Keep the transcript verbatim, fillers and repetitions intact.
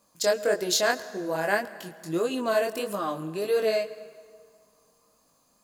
हिमाचल प्रदेशांत हुंवारांत कितल्यो इमारती व्हांवन गेल्यो रे.